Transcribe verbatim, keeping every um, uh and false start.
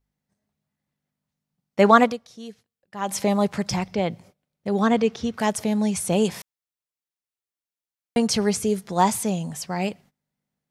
They wanted to keep God's family protected. They wanted to keep God's family safe. To receive blessings, right?